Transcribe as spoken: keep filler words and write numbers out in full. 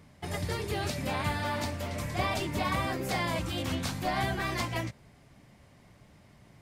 Petunjuknya dari jam segini.